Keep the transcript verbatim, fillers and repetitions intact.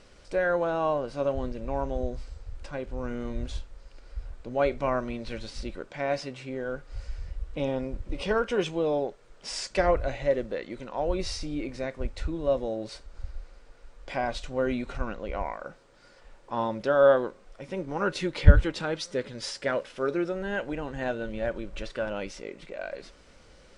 stairwell. This other one's in normal type rooms. The white bar means there's a secret passage here. And the characters will scout ahead a bit. You can always see exactly two levels past where you currently are. Um, there are, I think, one or two character types that can scout further than that. We don't have them yet. We've just got Ice Age guys.